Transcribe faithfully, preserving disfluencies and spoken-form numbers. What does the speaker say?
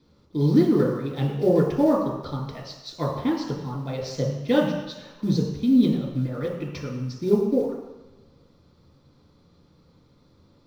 Literary and oratorical contests are passed upon by a set of judges whose opinion of merit determines the award.